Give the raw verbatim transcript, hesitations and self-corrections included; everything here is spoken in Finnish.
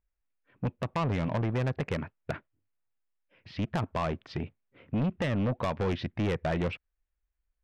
Mutta paljon oli vielä tekemättä. Sitä paitsi, miten muka voisi tietää, jos